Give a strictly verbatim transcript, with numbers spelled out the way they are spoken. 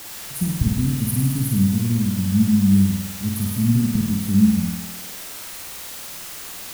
Es importante que Francia se integre a la economía mundial, rechazando el proteccionismo.